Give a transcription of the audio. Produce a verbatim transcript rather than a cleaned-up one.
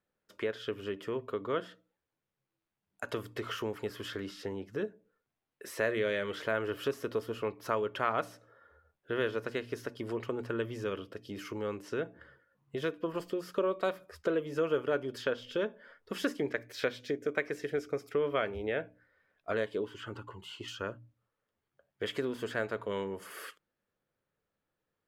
pierwszy w życiu kogoś? A to tych szumów nie słyszeliście nigdy? Serio, ja myślałem, że wszyscy to słyszą cały czas, że wiesz, że tak jak jest taki włączony telewizor, taki szumiący i że po prostu skoro tak w telewizorze, w radiu trzeszczy, to wszystkim tak trzeszczy i to tak jesteśmy skonstruowani, nie? Ale jak ja usłyszałem taką ciszę, wiesz, kiedy usłyszałem taką w...